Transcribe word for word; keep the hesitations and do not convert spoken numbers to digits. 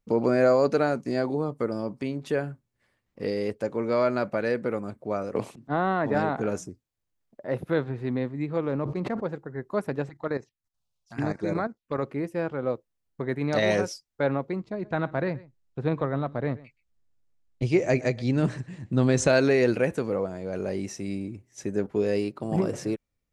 Puedo poner a otra, tiene agujas pero no pincha. Eh, está colgado en la pared pero no es cuadro. Ah, Ponértelo ya. así. Es, pues, pues, si me dijo lo de no pinchar, puede ser cualquier cosa, ya sé cuál es. Si no Ajá, estoy claro. mal, por lo que dice es el reloj, porque tiene agujas, Es. pero no pincha y está en la pared. Lo suelen colgar en la pared. Es que a- aquí no, no me sale el resto, pero bueno, igual ahí sí, sí te pude ahí como decir.